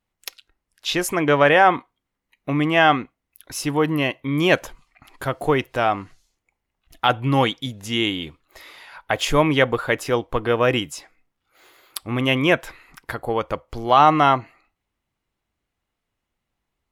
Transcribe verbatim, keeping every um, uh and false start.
Честно говоря, у меня сегодня нет какой-то одной идеи, о чем я бы хотел поговорить. У меня нет какого-то плана